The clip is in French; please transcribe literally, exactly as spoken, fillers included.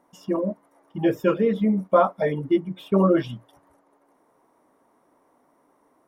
définition qui ne se résume pas à une déduction logique.